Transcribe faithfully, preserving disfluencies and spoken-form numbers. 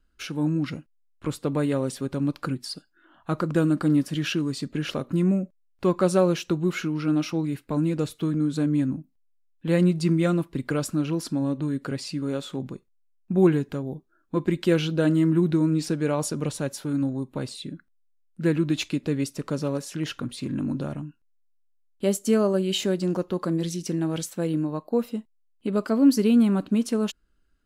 бывшего мужа, просто боялась в этом открыться. А когда наконец решилась и пришла к нему, то оказалось, что бывший уже нашел ей вполне достойную замену. Леонид Демьянов прекрасно жил с молодой и красивой особой. Более того, вопреки ожиданиям Люды, он не собирался бросать свою новую пассию. Для Людочки эта весть оказалась слишком сильным ударом. Я сделала еще один глоток омерзительного растворимого кофе и боковым зрением отметила,